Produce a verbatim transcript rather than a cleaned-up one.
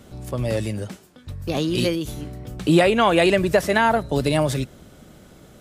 Fue medio lindo. Y ahí y, le dije... Y ahí no, y ahí le invité a cenar, porque teníamos el